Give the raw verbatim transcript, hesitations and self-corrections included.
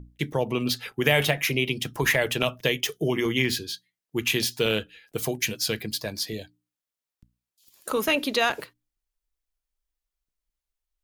problems without actually needing to push out an update to all your users, which is the, the fortunate circumstance here. Cool. Thank you, Jack.